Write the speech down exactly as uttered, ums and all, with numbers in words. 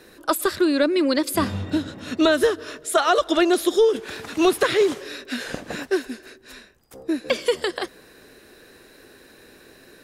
الصخر يرمم نفسه. ماذا؟ سأعلق بين الصخور، مستحيل.